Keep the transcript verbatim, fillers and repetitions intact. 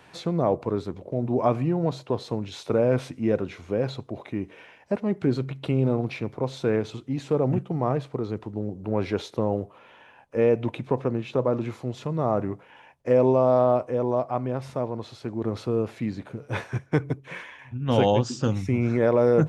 Nacional, por exemplo, quando havia uma situação de estresse e era diversa, porque era uma empresa pequena, não tinha processos, isso era muito mais, por exemplo, de um- de uma gestão é, do que propriamente trabalho de funcionário. Ela, ela ameaçava a nossa segurança física. Você acredita? Nossa, Sim, ela